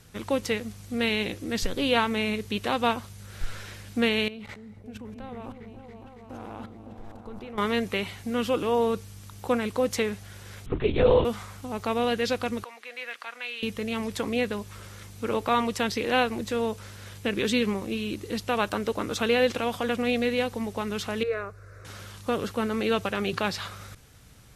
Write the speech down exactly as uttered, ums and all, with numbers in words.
El coche me, me seguía, me pitaba, me insultaba continuamente, no solo con el coche, porque yo acababa de sacarme, como quien dice, el carnet y tenía mucho miedo, provocaba mucha ansiedad, mucho nerviosismo, y estaba tanto cuando salía del trabajo a las nueve y media como cuando salía, pues, cuando me iba para mi casa.